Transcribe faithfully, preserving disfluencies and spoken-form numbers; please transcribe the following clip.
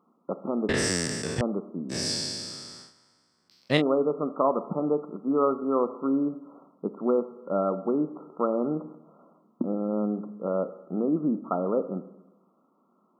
appendices. appendices. Anyway, this one's called Appendix zero zero three. It's with uh, Waste Friend and uh, Navy pilot and